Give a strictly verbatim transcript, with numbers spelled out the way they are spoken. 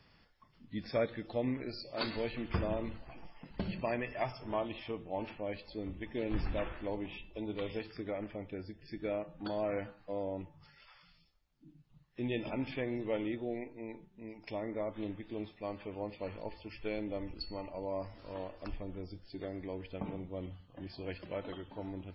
die Zeit gekommen ist, einen solchen Plan, ich meine, erstmalig für Braunschweig zu entwickeln. Es gab, glaube ich, Ende der sechziger, Anfang der siebziger mal äh, in den Anfängen Überlegungen, einen Kleingartenentwicklungsplan für Braunschweig aufzustellen. Damit ist man aber äh, Anfang der siebziger, glaube ich, dann irgendwann nicht so recht weitergekommen und hat